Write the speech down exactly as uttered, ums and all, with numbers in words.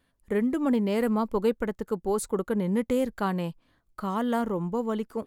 ரெண்டு மணி நேரமா புகைப்படத்துக்கு போஸ் கொடுக்க நின்னுட்டே இருக்கானே, கால்லாம் ரொம்ப வலிக்கும்.